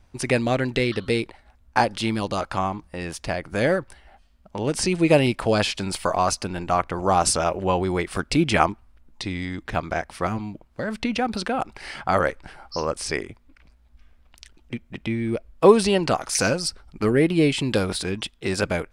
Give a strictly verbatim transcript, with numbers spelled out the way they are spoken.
Once again, modern day debate at gmail dot com is tagged there. Let's see if we got any questions for Austin and Doctor Rasa while we wait for T-Jump to come back from wherever T-Jump has gone. All right, well, let's see. Do, do, do. Ozian Doc says the radiation dosage is about